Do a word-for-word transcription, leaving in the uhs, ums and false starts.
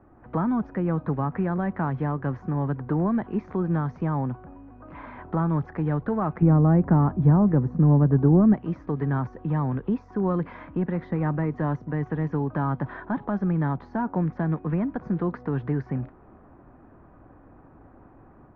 Plānots, ka jau tuvākajā laikā Jelgavas novada dome izsludinās jaunu. Plānots, ka jau tuvākajā laikā Jelgavas novada dome izsludinās jaunu izsoli, iepriekšējā beidzās bez rezultāta ar pazeminātu sākuma cenu vienpadsmit tūkstoši divsimt.